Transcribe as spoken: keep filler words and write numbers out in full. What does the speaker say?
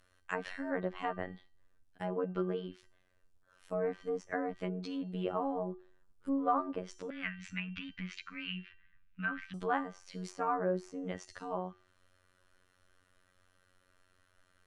I've heard of heaven, I would believe, for if this earth indeed be all, who longest lives may deepest grieve, most blessed who sorrows soonest call.